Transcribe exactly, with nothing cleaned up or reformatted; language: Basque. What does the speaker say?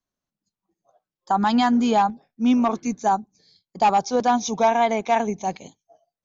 Tamaina handia, min bortitza, eta batzuetan sukarra ere ekar ditzake.